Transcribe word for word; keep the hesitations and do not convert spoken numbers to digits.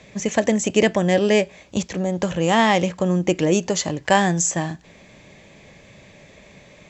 No hace falta ni siquiera ponerle instrumentos reales, con un tecladito ya alcanza.